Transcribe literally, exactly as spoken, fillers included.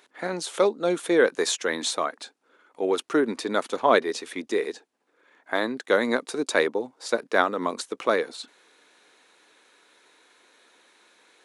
Hans felt no fear at this strange sight, or was prudent enough to hide it if he did, and, going up to the table, sat down amongst the players.